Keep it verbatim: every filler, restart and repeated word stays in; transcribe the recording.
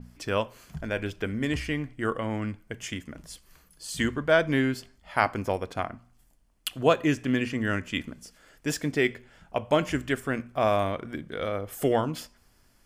detail, and that is diminishing your own achievements. Super bad news, happens all the time. What is diminishing your own achievements? This can take a bunch of different uh, uh, forms.